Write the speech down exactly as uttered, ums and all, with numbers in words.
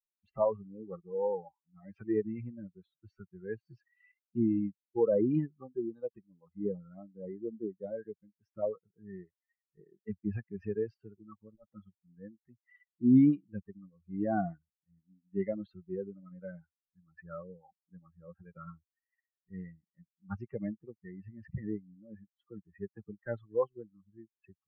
Estados Unidos guardó naves alienígenas, restos extraterrestres, y por ahí es donde viene la tecnología, ¿verdad? De ahí es donde ya de repente está, eh, eh, empieza a crecer esto de alguna forma tan sorprendente y la tecnología eh, llega a nuestros días de una manera demasiado, demasiado acelerada. Eh, Básicamente lo que dicen es que en mil novecientos cuarenta y siete fue el caso Roswell, no sé si, si